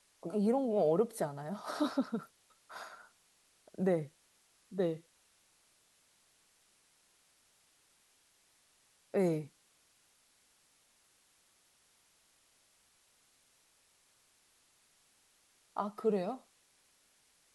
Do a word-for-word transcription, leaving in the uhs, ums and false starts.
이런 거 어렵지 않아요? 네, 네, 네. 아, 그래요?